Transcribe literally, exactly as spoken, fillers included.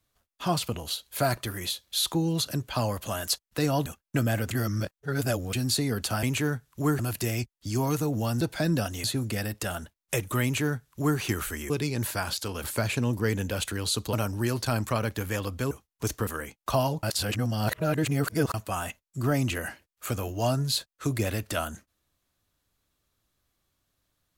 Hospitals, factories, schools, and power plants, they all do. No matter if you're a emergency or time we're of day, you're the one depend on you who get it done. At Grainger, we're here for you. And fast delivery, professional-grade industrial supply on real-time product availability with Privery. Call at near by Grainger for the ones who get it done.